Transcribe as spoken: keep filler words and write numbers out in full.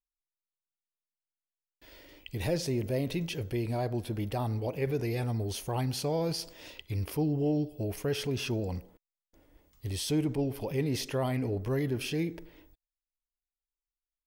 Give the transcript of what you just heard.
It has the advantage of being able to be done whatever the animal's frame size, in full wool or freshly shorn. It is suitable for any strain or breed of sheep